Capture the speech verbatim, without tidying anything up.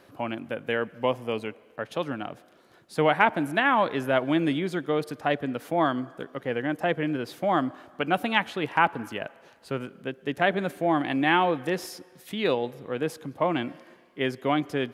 component that they're, both of those are, are children of. So what happens now is that when the user goes to type in the form, they're, okay, they're going to type it into this form, but nothing actually happens yet. So the, the, they type in the form, and now this field, or this component, is going to